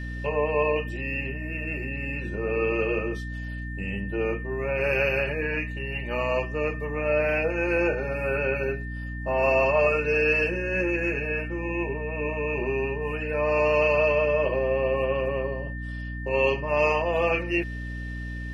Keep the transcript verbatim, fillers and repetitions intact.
O Jesus, in the breaking of the bread, Alleluia. O magnify